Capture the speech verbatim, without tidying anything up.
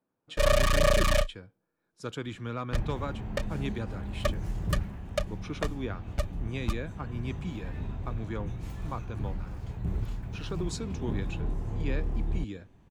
a nie tańczyliście. Zaczęliśmy lamentować, a nie biadaliście. Bo przyszedł Jan, nie je ani nie pije, a mówią, ma demona. Przyszedł Syn Człowieczy, je i pije,